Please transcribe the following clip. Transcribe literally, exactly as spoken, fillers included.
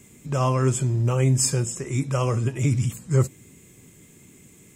dollars and nine cents to eight dollars and eighty cents.